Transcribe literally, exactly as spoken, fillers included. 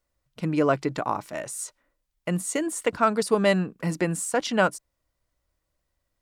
can be elected to office. And since the Congresswoman has been such an outspoken